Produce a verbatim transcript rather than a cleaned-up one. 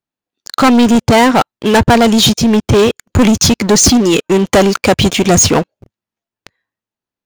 Comme militaire, n'a pas la légitimité politique de signer une telle capitulation.